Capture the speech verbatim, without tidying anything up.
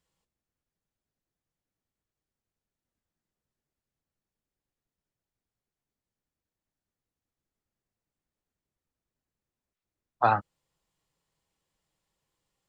Vâng.